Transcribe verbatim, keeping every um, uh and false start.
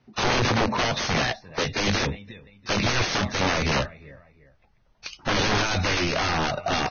tangible crops to that, that they do. So here's something right here. We have a, uh, uh,